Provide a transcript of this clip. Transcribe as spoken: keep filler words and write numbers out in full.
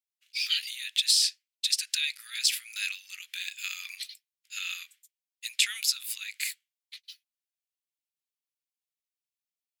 Yeah, just just to digress from that a little bit, um, uh, in terms of like